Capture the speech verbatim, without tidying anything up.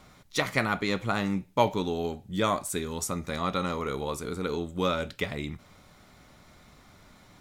Jack and Abby are playing Boggle or Yahtzee or something. I don't know what it was. It was a little word game.